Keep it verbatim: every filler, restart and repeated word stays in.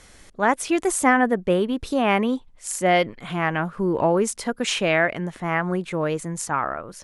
"Let's hear the sound of the baby piano," said Hannah, who always took a share in the family joys and sorrows.